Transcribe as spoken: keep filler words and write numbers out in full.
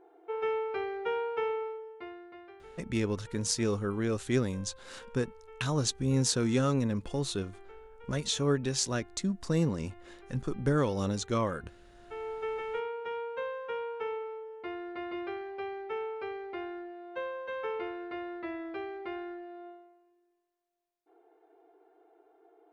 Might be able to conceal her real feelings, but Alice, being so young and impulsive, might show her dislike too plainly and put Beryl on his guard.